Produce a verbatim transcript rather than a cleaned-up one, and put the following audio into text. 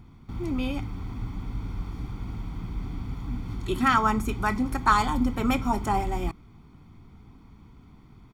ไม่มีอีกห้าวันสิบวันฉันก็ตายแล้วจะไปไม่พอใจอะไรอ่ะ